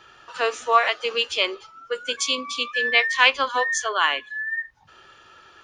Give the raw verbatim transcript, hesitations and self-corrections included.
Home four at the weekend, with the team keeping their title hopes alive.